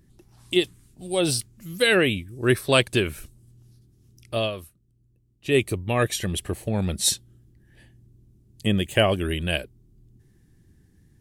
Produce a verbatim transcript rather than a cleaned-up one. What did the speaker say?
it was very reflective of Jacob Markstrom's performance in the Calgary net.